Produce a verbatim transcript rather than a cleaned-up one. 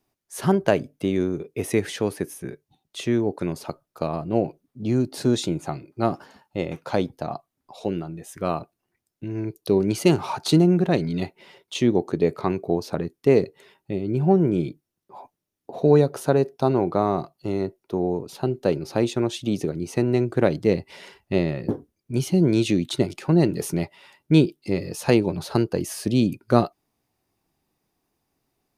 さん体っていう エスエフ 小説、中国の作家の劉通信さんが、えー書いた本なんですが、うーんとにせんはちねんぐらいにね、中国で刊行されて、えー日本にほ翻訳されたのが、えーっと、さん体の最初のシリーズがにせんねんくらいで、えーにせんにじゅういちねん、去年ですね、に、えー最後のさん体さんが